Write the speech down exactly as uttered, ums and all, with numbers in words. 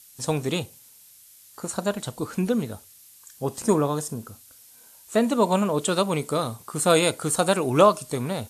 성들이 그 사다리를 잡고 흔듭니다. 어떻게 올라가겠습니까? 샌드버거는 어쩌다 보니까 그 사이에 그 사다리를 올라갔기 때문에